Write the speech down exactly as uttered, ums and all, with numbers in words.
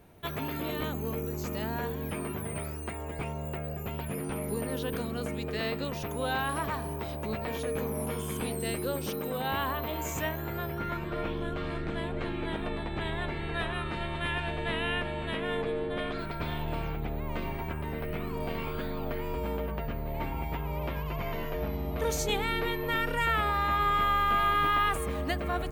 Miało być tak. Płynę rzeką rozbitego szkła, płynę rzeką rozbitego szkła i sen na, na, na, na. Rośniemy na raz, ledwa